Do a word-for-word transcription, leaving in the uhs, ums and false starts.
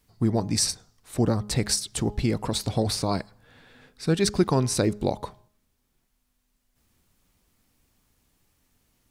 we want this footer text to appear across the whole site. So just click on Save Block.